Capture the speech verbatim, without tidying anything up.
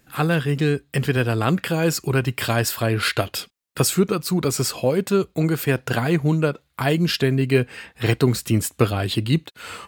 aller Regel entweder der Landkreis oder die kreisfreie Stadt. Das führt dazu, dass es heute ungefähr dreihundert eigenständige Rettungsdienstbereiche gibt